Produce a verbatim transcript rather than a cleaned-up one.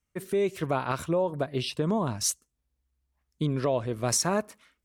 فکر و اخلاق و اجتماع است. این راه وسط